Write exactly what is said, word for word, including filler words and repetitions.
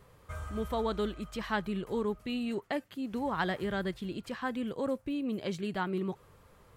مفوض الاتحاد الأوروبي يؤكد على إرادة الاتحاد الأوروبي من أجل دعم المقاومة